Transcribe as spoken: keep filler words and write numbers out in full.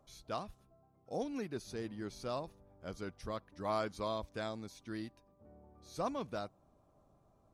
Stuff? Only to say to yourself as a truck drives off down the street, some of that